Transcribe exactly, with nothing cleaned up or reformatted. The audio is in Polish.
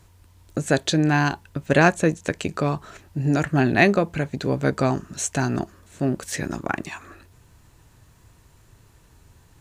zaczyna wracać do takiego normalnego, prawidłowego stanu funkcjonowania.